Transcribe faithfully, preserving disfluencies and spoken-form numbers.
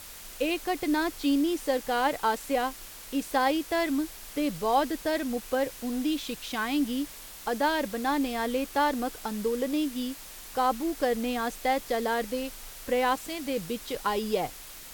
एह् घटना चीनी सरकार आसेआ ईसाई धर्म ते बौद्ध धर्म उप्पर उं'दी शिक्षाएं गी अधार बनाने आह्‌ले धार्मक अंदोलनें गी काबू करने आस्तै चला'रदे प्रयासें दे बिच्च आई ऐ।